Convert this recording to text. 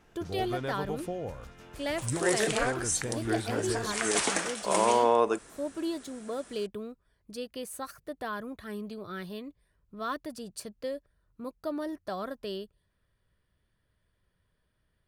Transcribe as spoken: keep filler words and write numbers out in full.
खोपड़ीअ जूं ॿ प्लेटूं जेके सख़्तु तारूं ठाहींदियूं आहिनि वात जी छिति मुकमल तौर ते